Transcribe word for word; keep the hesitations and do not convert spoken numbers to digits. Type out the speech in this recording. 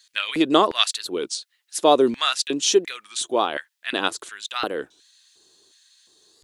No, he had not lost his wits. His father must and should go to the squire and ask for his daughter.